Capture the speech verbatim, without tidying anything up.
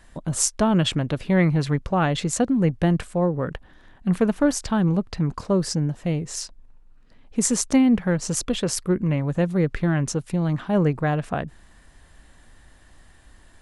astonishment of hearing his reply, she suddenly bent forward, and for the first time looked him close in the face. He sustained her suspicious scrutiny with every appearance of feeling highly gratified.